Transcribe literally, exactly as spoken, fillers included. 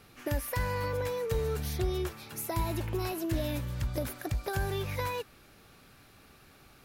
Но самый лучший садик на земле, тот, в который